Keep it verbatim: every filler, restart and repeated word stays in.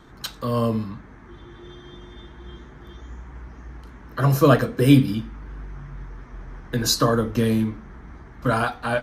Um, I don't feel like a baby in the startup game, but I, I,